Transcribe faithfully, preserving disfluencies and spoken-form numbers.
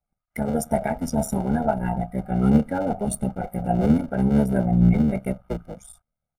Cal destacar que és la segona vegada que Canonical aposta per Catalunya per a un esdeveniment d'aquest tipus.